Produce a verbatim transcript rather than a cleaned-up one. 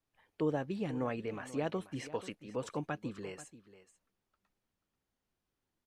Todavía no hay demasiados dispositivos compatibles.